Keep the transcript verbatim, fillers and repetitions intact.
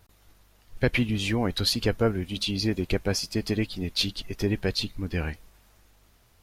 Papillusion est aussi capable d'utiliser des capacités télékinétiques et télépathiques modérées.